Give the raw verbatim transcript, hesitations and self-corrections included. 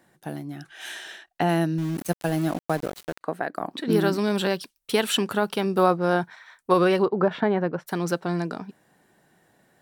zapalenia, um, zapalenia układu ośrodkowego. Czyli hmm. rozumiem, że jak pierwszym krokiem byłaby, byłoby jakby ugaszenie tego stanu zapalnego.